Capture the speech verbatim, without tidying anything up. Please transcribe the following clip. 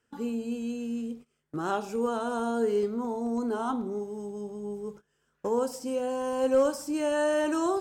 Ma joie et mon amour, au ciel, au ciel, au